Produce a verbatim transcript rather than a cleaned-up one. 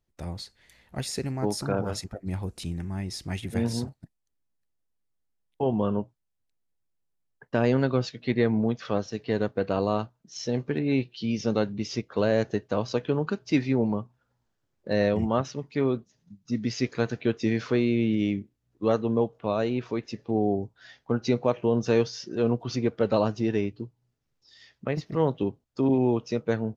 tal. Acho que seria uma Pô, adição boa, cara. assim, pra minha rotina, mais, mais diversão. Uhum. Pô, mano, tá aí um negócio que eu queria muito fazer, que era pedalar. Sempre quis andar de bicicleta e tal, só que eu nunca tive uma. É, o Hum. máximo que eu de bicicleta que eu tive foi lá do meu pai, e foi tipo, quando eu tinha quatro anos, aí eu, eu não conseguia pedalar direito. Mas pronto, tu tinha perguntado